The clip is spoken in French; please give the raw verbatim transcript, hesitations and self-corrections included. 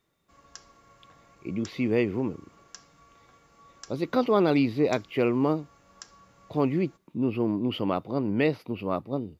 et d'aussi veille vous-même. Parce que quand on analyse actuellement, conduite, nous, nous sommes à apprendre, messe, nous sommes à apprendre.